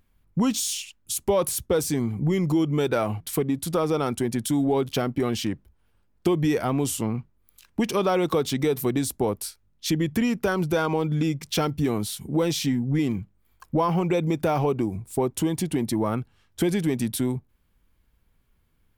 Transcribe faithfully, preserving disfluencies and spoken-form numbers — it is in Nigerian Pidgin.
Which sports person win gold medal for the two thousand twenty-two World Championship? Tobi Amusun. Which other record she get for this sport? She be three times Diamond League champions when she win one hundred meter hurdle for twenty twenty-one, twenty twenty-two,